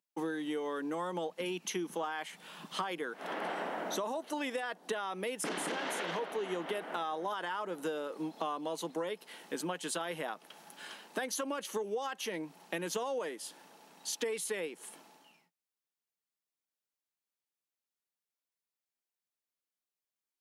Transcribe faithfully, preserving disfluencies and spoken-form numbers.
over your normal A two flash hider. So hopefully that uh, made some sense, and hopefully you'll get a lot out of the uh, muzzle brake as much as I have. Thanks so much for watching, and as always, stay safe.